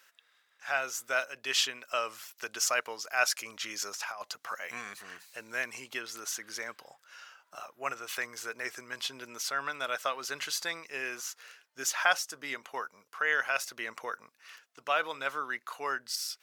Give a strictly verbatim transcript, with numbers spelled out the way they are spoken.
has that addition of the disciples asking Jesus how to pray. Mm-hmm. And then he gives this example. Uh, one of the things that Nathan mentioned in the sermon that I thought was interesting is this has to be important. Prayer has to be important. The Bible never records